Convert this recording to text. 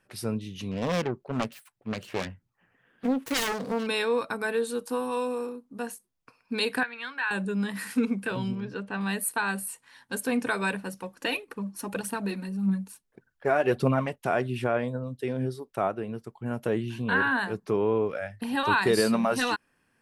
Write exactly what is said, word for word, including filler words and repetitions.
precisando de dinheiro? Como é que, como é que é? Então, o meu, agora eu já tô bas- meio caminho andado, né? Então Uhum. já tá mais fácil. Mas tu entrou agora faz pouco tempo? Só pra saber, mais ou menos. Cara, eu tô na metade já, ainda não tenho resultado, ainda tô correndo atrás de dinheiro. Eu Ah, tô, é, tô querendo relaxa, umas, di- relaxa.